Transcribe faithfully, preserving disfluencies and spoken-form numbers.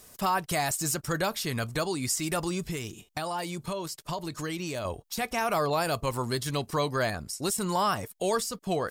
Podcast is a production of W C W P, L I U Post Public Radio. Check out our lineup of original programs, listen live, or support